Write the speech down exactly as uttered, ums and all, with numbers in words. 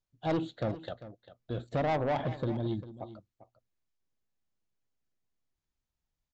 ألف كوكب بافتراض واحد في المليون فقط.